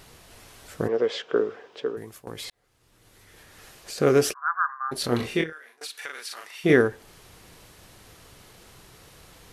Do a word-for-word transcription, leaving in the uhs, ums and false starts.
for another screw to reinforce. So this lever mounts on here, and this pivots on here.